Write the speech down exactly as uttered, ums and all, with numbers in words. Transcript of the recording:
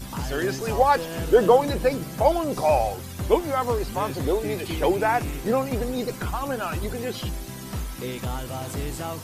Seriously, watch. They're going to take phone calls. Don't you have a responsibility to show that? You don't even need to comment on it. You can just...